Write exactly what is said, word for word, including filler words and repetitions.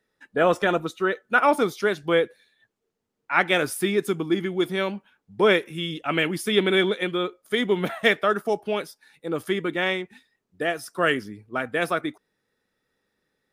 that was kind of a stretch. Not also a stretch, but I gotta see it to believe it with him. But he, I mean, we see him in the, in the FIBA, man, thirty-four points in a FIBA game. That's crazy. Like, that's like the